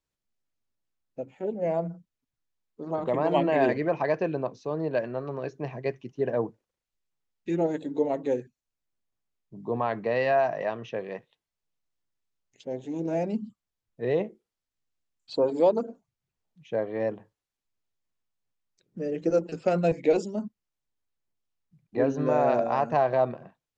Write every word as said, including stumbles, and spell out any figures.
طب حلو يا عم. ايه رايك الجمعه وكمان الجايه؟ اجيب الحاجات اللي ناقصاني، لان انا ناقصني حاجات كتير قوي. ايه رايك الجمعه الجايه؟ الجمعه الجايه يا عم شغال. شغاله يعني؟ ايه؟ شغاله. شغاله. يعني كده اتفقنا الجزمه وال جزمه هاتها غامقه.